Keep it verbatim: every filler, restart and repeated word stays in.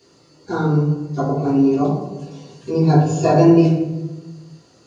um, Tapo Manilo. And you have seventy